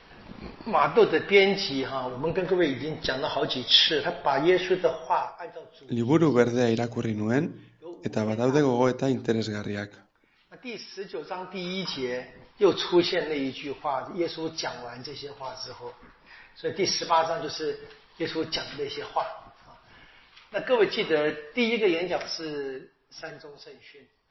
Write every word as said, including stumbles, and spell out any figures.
马窦的编辑哈，我们跟各位已经讲了好几次，他把耶稣的话按照主。Liburu berdea irakurri nuen eta badaude gogoeta interesgarriak. 那第十九章第一节又出现那一句话，耶稣讲完这些话之后，所以第十八章就是耶稣讲的那些话啊。那各位记得第一个演讲是山中圣训。